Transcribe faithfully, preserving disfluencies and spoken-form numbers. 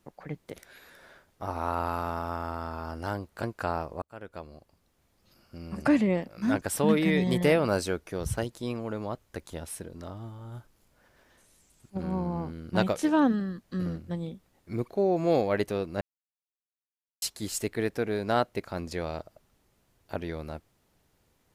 これって。あー、なんか、なんかわかるかも。うわかん。るなん、なんかそなんかういう似たようね、な状況、最近俺もあった気がするな。うーそん、う、まあなんか、一番、ううん、ん、何向こうも割とな意識してくれとるなって感じはあるような